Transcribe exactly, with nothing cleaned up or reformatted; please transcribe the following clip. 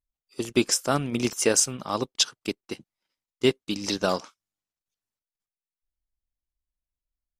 Өзбекстан милициясын алып чыгып кетти, — деп билдирди ал.